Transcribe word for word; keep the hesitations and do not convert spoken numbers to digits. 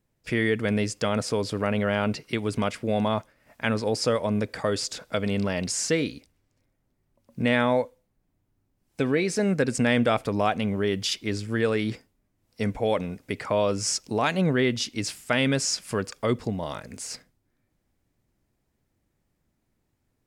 period when these dinosaurs were running around, it was much warmer and was also on the coast of an inland sea. Now, the reason that it's named after Lightning Ridge is really important because Lightning Ridge is famous for its opal mines.